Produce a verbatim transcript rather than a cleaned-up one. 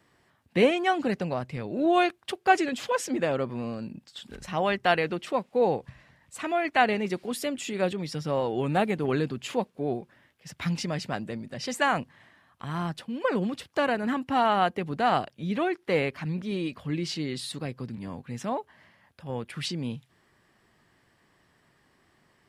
매년 그랬던 것 같아요. 오월 초까지는 추웠습니다, 여러분. 사월 달에도 추웠고 삼월 달에는 이제 꽃샘추위가 좀 있어서 워낙에도 원래도 추웠고 그래서 방심하시면 안 됩니다. 실상 아 정말 너무 춥다라는 한파 때보다 이럴 때 감기 걸리실 수가 있거든요. 그래서 더 조심히